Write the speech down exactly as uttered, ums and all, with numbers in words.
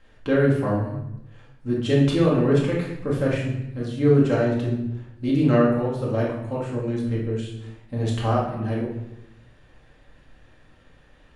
dairy farmer, the genteel and aristocratic profession as eulogized in leading articles of agricultural newspapers and is taught in agriculture.